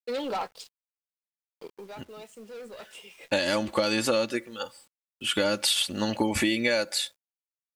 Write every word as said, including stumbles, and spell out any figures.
Tem um gato. O gato não é assim tão exótico. É, é um bocado exótico, meu. Os gatos, não confio em gatos.